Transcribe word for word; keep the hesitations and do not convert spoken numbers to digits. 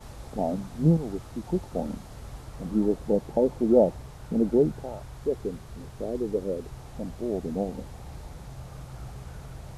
Now, Numa was too quick for him, and he was but partially up when a great paw struck him in the side of the head and bowled him over.